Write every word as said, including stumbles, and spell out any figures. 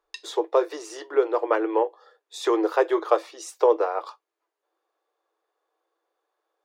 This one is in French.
ne sont pas visibles normalement sur une radiographie standard.